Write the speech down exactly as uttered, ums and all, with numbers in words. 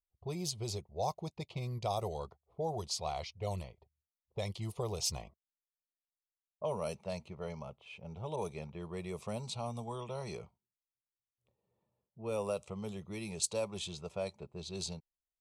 please visit walkwiththeking.org forward slash donate. Thank you for listening. All right, thank you very much. And hello again, dear radio friends. How in the world are you? Well, that familiar greeting establishes the fact that this isn't